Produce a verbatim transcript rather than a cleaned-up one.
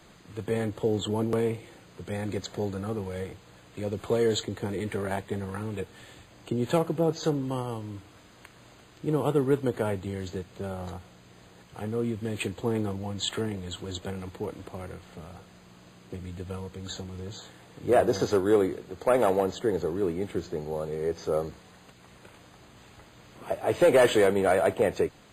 the band pulls one way, the band gets pulled another way. The other players can kind of interact in around it. Can you talk about some, um, you know, other rhythmic ideas that uh, I know you've mentioned playing on one string has, has been an important part of uh, maybe developing some of this? Yeah, this is a really, playing on one string is a really interesting one. It's, um, I, I think actually, I mean, I, I can't take